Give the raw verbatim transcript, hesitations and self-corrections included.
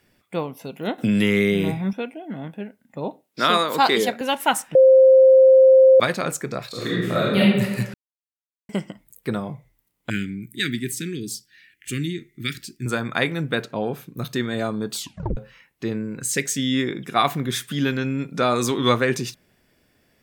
Doch, ein Viertel. Nee. Noch ein Viertel, noch ein Viertel. Doch. Na, so, okay. Ich habe gesagt fast. Weiter als gedacht, auf jeden Fall. Ja. Genau. Ähm, ja, wie geht's denn los? Johnny wacht in seinem eigenen Bett auf, nachdem er ja mit den sexy Grafengespielinnen da so überwältigt.